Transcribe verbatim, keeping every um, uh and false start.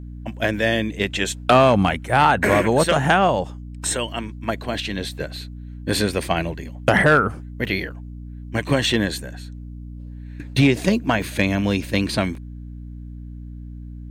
and then it just... Oh, my God, Bubba. What so, the hell? So um, my question is this. This is the final deal. The hair. Right here. My question is this. Do you think my family thinks I'm